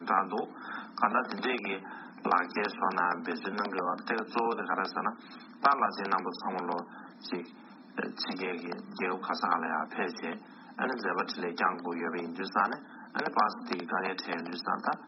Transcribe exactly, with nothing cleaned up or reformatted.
다도 간다 되게 라게서나 비즈는 거 어떻게做的 가라서나 달라진 남부 상물로 지 지게게 제우 가사라야 폐쇄 아니 제버틀에 장고 여비 인주산에 아니 바스티 가에 태인주산다